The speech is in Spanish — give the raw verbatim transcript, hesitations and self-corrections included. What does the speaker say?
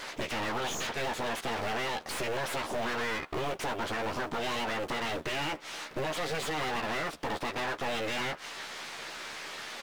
y que algunas partidas en las que el Real, si no se jugaba mucho, pues a lo mejor podía levantar el pie. No sé si eso era verdad, pero está claro que hoy en día